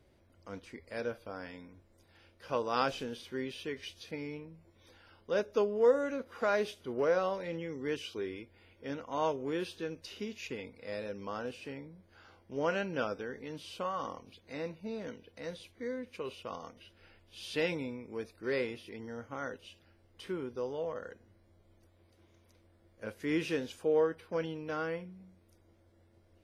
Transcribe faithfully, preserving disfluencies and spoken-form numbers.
unto edifying. Colossians three sixteen, let the word of Christ dwell in you richly, in all wisdom teaching and admonishing one another in psalms and hymns and spiritual songs, singing with grace in your hearts to the Lord. Ephesians four twenty-nine,